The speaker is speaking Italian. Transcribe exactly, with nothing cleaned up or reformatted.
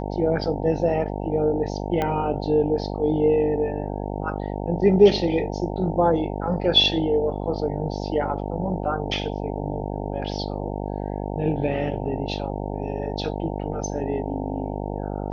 ci sono deserti, delle spiagge, delle scogliere, ma- mentre invece che se tu vai anche a scegliere qualcosa che non sia alta montagna, cioè sei comunque immerso nel verde, diciamo, che c'è tutta una serie di